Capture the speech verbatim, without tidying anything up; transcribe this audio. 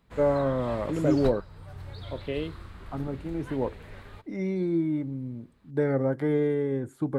Animal World. Ok. Animal Kingdom y SeaWorld. Y de verdad que súper